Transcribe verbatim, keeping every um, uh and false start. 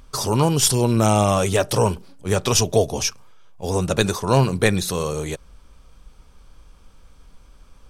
χρονών στον α, γιατρόν, ο γιατρός ο Κόκος. ογδόντα πέντε χρονών μπαίνει στο